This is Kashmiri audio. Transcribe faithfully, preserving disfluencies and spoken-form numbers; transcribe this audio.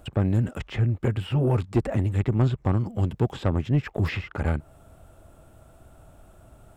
پننٮ۪ن أچھن پٮ۪ٹھ زور دِتھ انہِ گٹہِ منز پنُن اوند پوٚک سمجھنٕچ کوٗشِش کران۔